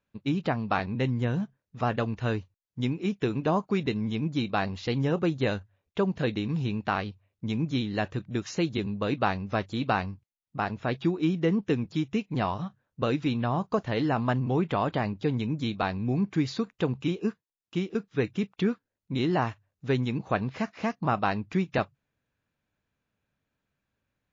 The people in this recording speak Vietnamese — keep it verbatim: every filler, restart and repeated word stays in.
ý rằng bạn nên nhớ, và đồng thời, những ý tưởng đó quy định những gì bạn sẽ nhớ bây giờ, trong thời điểm hiện tại, những gì là thực được xây dựng bởi bạn và chỉ bạn. Bạn phải chú ý đến từng chi tiết nhỏ, bởi vì nó có thể là manh mối rõ ràng cho những gì bạn muốn truy xuất trong ký ức. Ký ức về kiếp trước, nghĩa là, về những khoảnh khắc khác mà bạn truy cập.